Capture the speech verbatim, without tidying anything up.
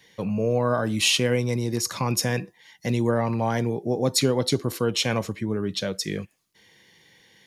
more? Are you sharing any of this content anywhere online? What's your what's your preferred channel for people to reach out to you?